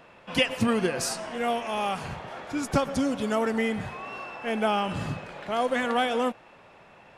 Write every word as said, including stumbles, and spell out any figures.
get through this? You know, uh, this is a tough dude, you know what I mean? And um, when I overhand right, I learned